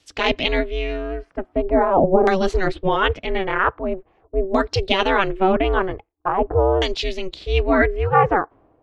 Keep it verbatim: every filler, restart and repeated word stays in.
Skype interviews to figure out what our listeners want in an app. We've, we've worked together on voting on an icon and choosing keywords. You guys are